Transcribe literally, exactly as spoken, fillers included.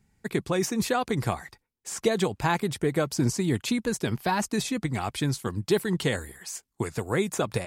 Marketplace and shopping cart. Schedule package pickups and see your cheapest and fastest shipping options from different carriers with rates up to